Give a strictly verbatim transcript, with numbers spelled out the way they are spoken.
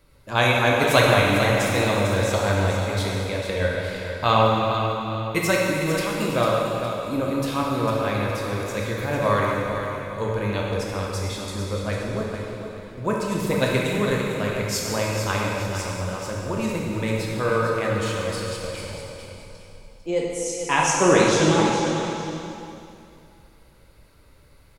I I it's like my next thing on the list, so I'm, like, itching to get there. Um, it's like you were talking about, you know, in talking about I N F too, it's like you're kind of already opening up this conversation too, but, like, what what do you think, like, if you were to, like, explain I N F to someone else, like, what do you think makes her and the show so special? It's aspirational.